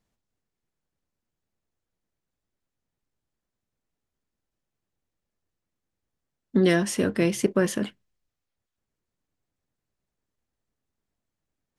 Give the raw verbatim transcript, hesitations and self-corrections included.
Ya, sí, ok, sí puede ser.